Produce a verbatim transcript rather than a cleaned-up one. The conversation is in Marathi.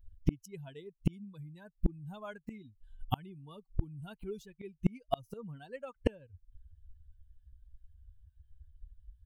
तिची हाडे तीन महिन्यात पुन्हा वाढतील आणि मग पुन्हा खेळू शकेल ती, असं म्हणाले डॉक्टर.